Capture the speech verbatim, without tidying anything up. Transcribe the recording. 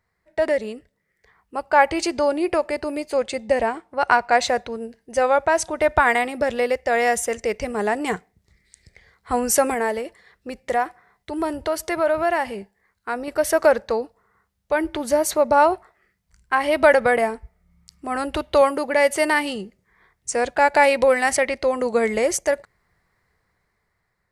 घट्ट धरीन. मग काठीची दोन्ही टोके तुम्ही चोचीत धरा व आकाशातून जवळपास कुठे पाण्याने भरलेले तळे असेल तेथे मला न्या. हंस म्हणाले, मित्रा, तू म्हणतोस ते बरोबर आहे. आम्ही कसं करतो, पण तुझा स्वभाव आहे बडबड्या, म्हणून तू तोंड उघडायचे नाही. जर का काही बोलण्यासाठी तोंड उघडलेस तर